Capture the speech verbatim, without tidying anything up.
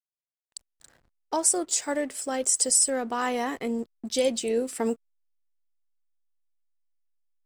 Also chartered flights to Surabaya and Jeju from